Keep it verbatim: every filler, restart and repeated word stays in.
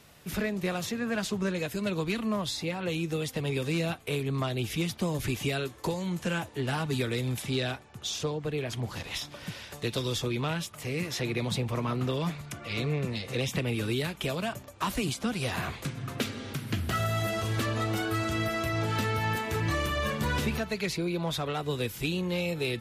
Frente a la sede de la subdelegación del Gobierno se ha leído este mediodía el manifiesto oficial contra la violencia sobre las mujeres. De todo eso y más te seguiremos informando en, en este mediodía que ahora hace historia. Fíjate que si hoy hemos hablado de cine, de